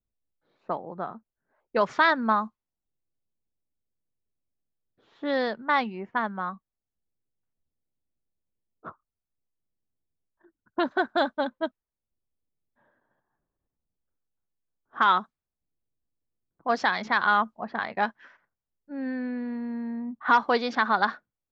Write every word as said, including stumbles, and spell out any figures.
熟的。有饭吗？是鳗鱼饭吗？好，我想一下啊，我想一个。嗯，好，我已经想好了。